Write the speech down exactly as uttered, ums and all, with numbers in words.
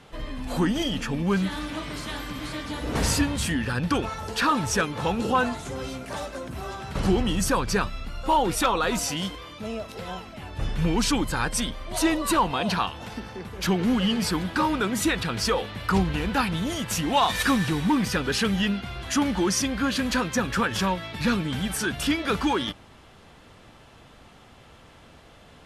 回忆重温，新曲燃动，畅享狂欢。国民笑将，爆笑来袭。没有啊。魔术杂技，尖叫满场。宠物英雄高能现场秀，狗年带你一起旺。更有梦想的声音，中国新歌声唱将串烧，让你一次听个过瘾。